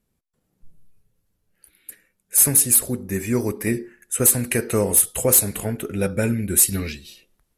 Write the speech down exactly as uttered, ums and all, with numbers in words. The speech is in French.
cent six route des Vieux Rotés, soixante-quatorze, trois cent trente La Balme-de-Sillingy